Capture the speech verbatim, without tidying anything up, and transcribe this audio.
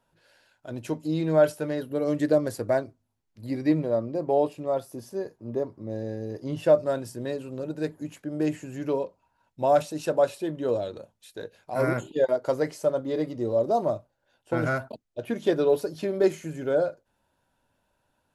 Hani çok iyi üniversite mezunları önceden, mesela ben girdiğim dönemde Boğaziçi Üniversitesi'nde e, inşaat mühendisliği mezunları direkt üç bin beş yüz euro maaşla işe başlayabiliyorlardı. İşte ha, Ha, Rusya, Kazakistan'a bir yere gidiyorlardı ama sonuçta ha, ya Türkiye'de de olsa iki bin beş yüz euroya